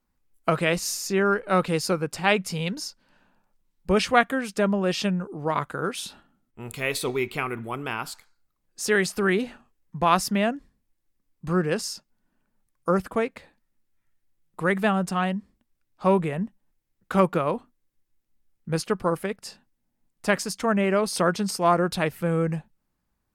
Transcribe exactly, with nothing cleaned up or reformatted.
Okay, ser- okay, so the tag teams, Bushwhackers, Demolition, Rockers. Okay, so we counted one mask. Series three, Bossman, Brutus, Earthquake, Greg Valentine, Hogan, Coco, Mister Perfect, Texas Tornado, Sergeant Slaughter, Typhoon,